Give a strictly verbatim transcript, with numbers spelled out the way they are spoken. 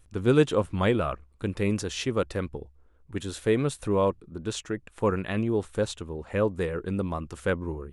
The village of Mailar contains a Shiva temple, which is famous throughout the district for an annual festival held there in the month of February.